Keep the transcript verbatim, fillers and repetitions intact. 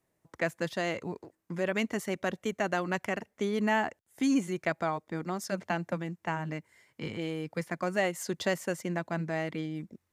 podcast, cioè u- veramente sei partita da una cartina fisica proprio, non soltanto mentale. E, e questa cosa è successa sin da quando eri